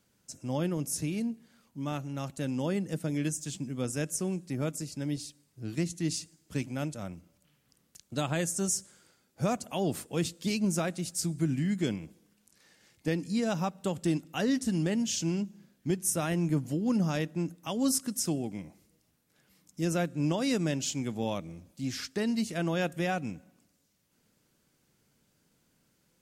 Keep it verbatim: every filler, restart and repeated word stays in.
neun und zehn und mal nach der neuen evangelistischen Übersetzung, die hört sich nämlich richtig prägnant an. Da heißt es, hört auf, euch gegenseitig zu belügen, denn ihr habt doch den alten Menschen mit seinen Gewohnheiten ausgezogen. Ihr seid neue Menschen geworden, die ständig erneuert werden.